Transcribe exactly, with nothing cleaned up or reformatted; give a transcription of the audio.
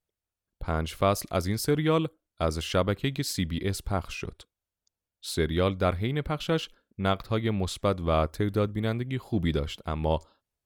پنج فصل از این سریال از شبکه سی بی اس پخش شد. سریال در حین پخشش نقدهای مثبت و تعداد بینندگی خوبی داشت، اما